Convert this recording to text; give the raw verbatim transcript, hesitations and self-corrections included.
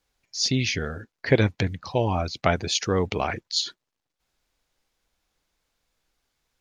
Seizure could have been caused by the strobe lights.